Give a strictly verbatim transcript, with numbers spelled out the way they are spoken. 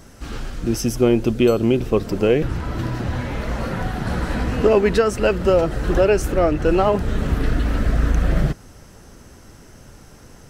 This is going to be our meal for today. So we just left the, the restaurant and now